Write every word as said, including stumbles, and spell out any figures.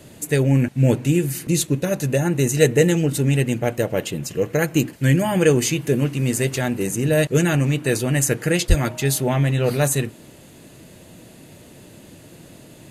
Este un motiv discutat de ani de zile de nemulțumire din partea pacienților. Practic, noi nu am reușit în ultimii zece ani de zile în anumite zone să creștem accesul oamenilor la servicii